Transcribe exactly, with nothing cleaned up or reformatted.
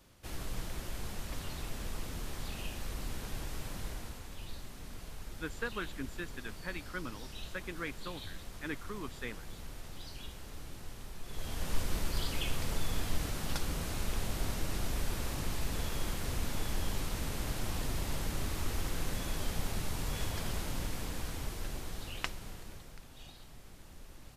The settlers consisted of petty criminals, second-rate soldiers, and a crew of sailors.